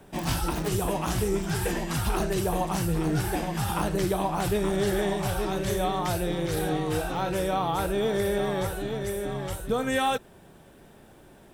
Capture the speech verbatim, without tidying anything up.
Allez, allez, allez, allez, allez, allez, allez, allez, allez,